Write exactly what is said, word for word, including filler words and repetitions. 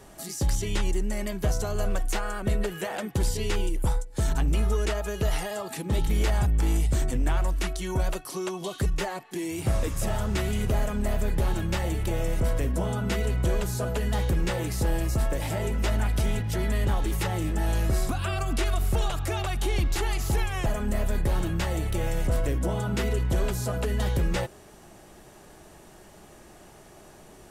To succeed and then invest all of my time into that and proceed. I need whatever the hell could make me happy, and I don't think you have a clue what could that be. They tell me that I'm never gonna make it. They want me to do something that can make sense. They hate when I keep dreaming I'll be famous, but I don't give a fuck, I'ma keep chasing. That I'm never gonna make it. They want me to do something that can make